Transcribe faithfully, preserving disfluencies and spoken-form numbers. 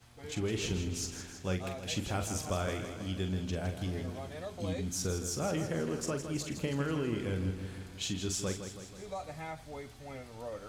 situations. Like she passes by Eden and Jackie, and Eden says, "Oh, your hair looks like Easter came early," and she just like. To about the halfway point of the rotor.